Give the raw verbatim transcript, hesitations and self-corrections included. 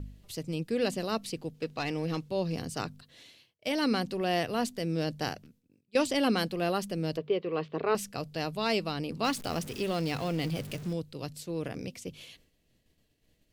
niin kyllä se lapsikuppi painuu ihan pohjan saakka. Elämään tulee lasten myötä, jos elämään tulee lasten myötä tietynlaista raskautta ja vaivaa, niin vastaavasti ilon ja onnen hetket muuttuvat suuremmiksi.